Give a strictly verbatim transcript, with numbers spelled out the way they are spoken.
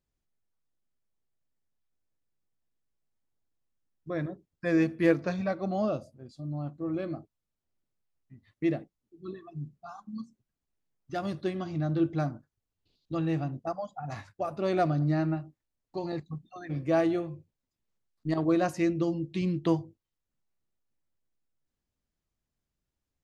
Bueno, te despiertas y la acomodas, eso no es problema. Mira, nos levantamos, ya me estoy imaginando el plan. Nos levantamos a las cuatro de la mañana con el sonido del gallo, mi abuela haciendo un tinto.